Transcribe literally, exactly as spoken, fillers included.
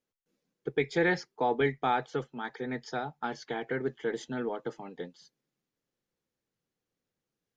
The picturesque cobbled paths of Makrinitsa are scattered with traditional water fountains.